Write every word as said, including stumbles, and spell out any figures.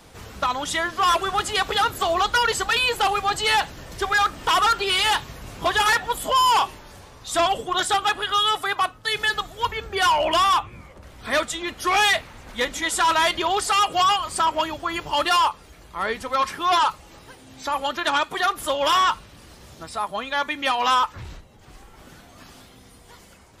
大龙先抓，微波机也不想走了，到底什么意思啊？微波机这波要打到底，好像还不错。小虎的伤害配合恶匪把对面的波比秒了，还要继续追。岩雀下来留沙皇，沙皇有位移跑掉，而这波要撤。沙皇这里好像不想走了，那沙皇应该要被秒了。